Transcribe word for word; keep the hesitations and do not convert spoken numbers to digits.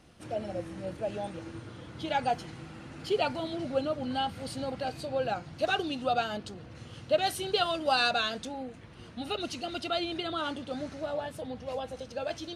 Kana bazinyo twayombya. Kiraga ki? Kiraga omulugwe n'obunafuusi n'obutasobola. Tebalumidwa bantu. Tebesimbyewo lwa abantu. Muve mu kigambo kye bayimbiramu abantu omuntu wawansa omuntu wawansa kye kigambo kiri